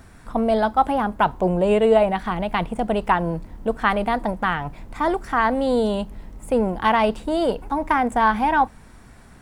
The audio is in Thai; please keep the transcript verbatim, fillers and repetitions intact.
คอมเมนต์แล้วก็พยายามปรับปรุงเรื่อยๆนะคะในการที่จะบริการลูกค้าในด้านต่างๆถ้าลูกค้ามีสิ่งอะไรที่ต้องการจะให้เรา